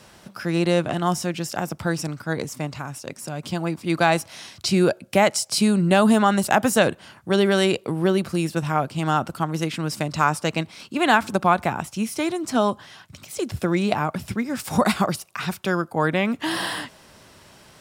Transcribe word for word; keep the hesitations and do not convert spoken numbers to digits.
creative, and also just as a person, Kurt is fantastic. So I can't wait for you guys to get to know him on this episode. Really, really, really pleased with how it came out. The conversation was fantastic. And even after the podcast, he stayed until, I think he stayed three hours, three or four hours after recording.